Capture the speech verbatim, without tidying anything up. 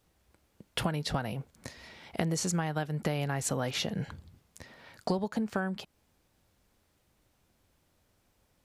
twenty twenty, and this is my eleventh day in isolation. Global confirmed